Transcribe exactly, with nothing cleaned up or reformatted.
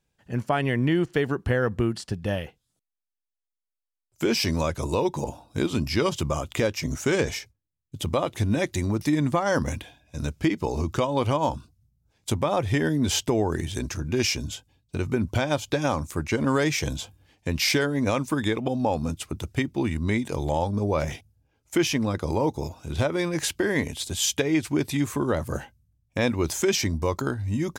and find your new favorite pair of boots today. Fishing like a local isn't just about catching fish. It's about connecting with the environment and the people who call it home. It's about hearing the stories and traditions that have been passed down for generations and sharing unforgettable moments with the people you meet along the way. Fishing like a local is having an experience that stays with you forever. And with Fishing Booker, you